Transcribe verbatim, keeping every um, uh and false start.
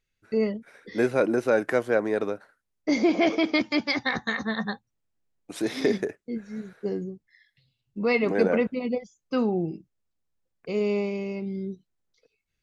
Sí. Le, sa- le sabe el café a mierda. Sí. Es chistoso. Bueno, ¿qué Mira, prefieres tú? Em,